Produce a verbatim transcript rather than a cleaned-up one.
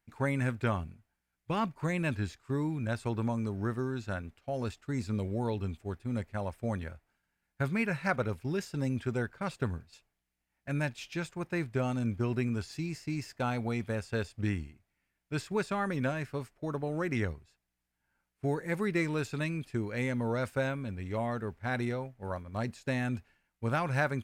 Crane have done. Bob Crane and his crew, nestled among the rivers and tallest trees in the world in Fortuna, California, have made a habit of listening to their customers. And that's just what they've done in building the C C Skywave S S B, the Swiss Army knife of portable radios. For everyday listening to A M or F M in the yard or patio or on the nightstand without having